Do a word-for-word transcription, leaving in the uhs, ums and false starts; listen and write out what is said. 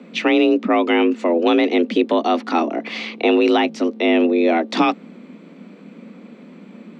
training program for women and people of color. And we like to, and we are taught